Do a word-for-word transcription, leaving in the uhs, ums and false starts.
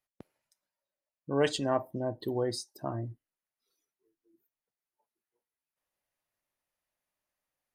Rich enough not to waste time.